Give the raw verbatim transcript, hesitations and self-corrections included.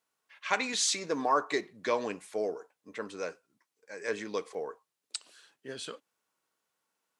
How do you see the market going forward in terms of that as you look forward? Yeah. So